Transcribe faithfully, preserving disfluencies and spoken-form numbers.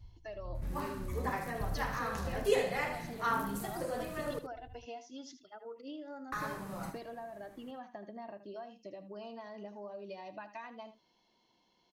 pero um, ya ese tipo de R P G así súper aburrido, no sé, pero la verdad tiene bastante narrativa, historias buenas, la jugabilidad es bacana.